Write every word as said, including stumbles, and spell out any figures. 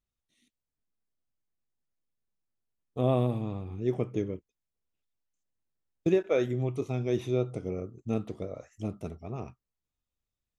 ああ、よかったよかった。それやっぱり妹さんが一緒だったから、なんとかなったのかな。